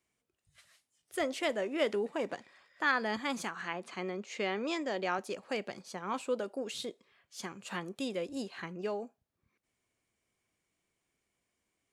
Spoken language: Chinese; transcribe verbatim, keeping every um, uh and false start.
正确的阅读绘本，大人和小孩才能全面的了解绘本想要说的故事，想传递的意涵哟。